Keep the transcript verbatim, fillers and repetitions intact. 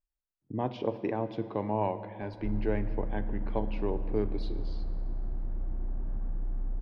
Much of the outer Camargue has been drained for agricultural purposes.